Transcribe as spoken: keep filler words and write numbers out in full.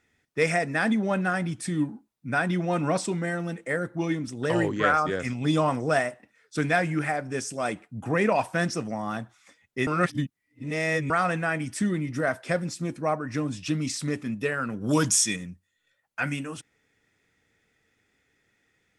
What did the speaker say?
They had ninety-one ninety-two, ninety-one Russell Maryland, Eric Williams, Larry oh, yes, Brown, yes. and Leon Lett. So now you have this like great offensive line. And then Brown in ninety-two, and you draft Kevin Smith, Robert Jones, Jimmy Smith, and Darren Woodson. I mean, those